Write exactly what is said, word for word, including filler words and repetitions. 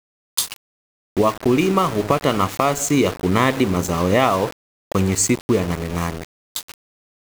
Wakulima hupata nafasi ya kunadi mazao yao kwenye siku ya nane nane.